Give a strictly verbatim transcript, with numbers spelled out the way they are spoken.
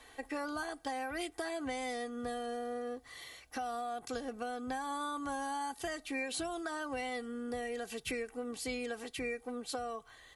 Que la terre est amène, quand le bonhomme a fait tuer son awen, il a fait tuer comme ci, il a fait tuer comme ça.